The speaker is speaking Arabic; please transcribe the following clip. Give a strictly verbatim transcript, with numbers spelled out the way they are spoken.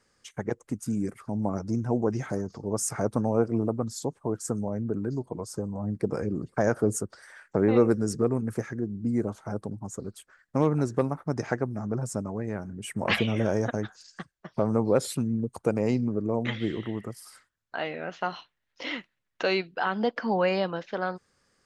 مش حاجات كتير، هم قاعدين، هو دي حياته، هو بس حياته ان هو يغلي لبن الصبح ويغسل مواعين بالليل وخلاص، هي المواعين كده، إيه، الحياة خلصت. فبيبقى ايوه. بالنسبة له ان في حاجة كبيرة في حياته ما حصلتش. انما بالنسبة لنا احنا دي حاجة بنعملها سنوية، يعني مش موقفين عليها اي حاجة. فما بنبقاش مقتنعين باللي هم بيقولوه ده. ايوه صح. طيب عندك هواية مثلا